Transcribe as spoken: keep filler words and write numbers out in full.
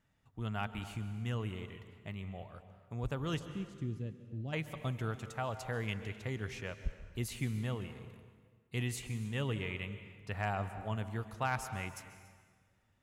We will not be humiliated anymore. And what that really speaks to is that life under a totalitarian dictatorship is humiliating. It is humiliating to have one of your classmates